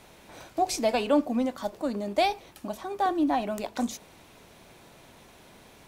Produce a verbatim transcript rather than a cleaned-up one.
혹시 내가 이런 고민을 갖고 있는데 뭔가 상담이나 이런 게 약간 주...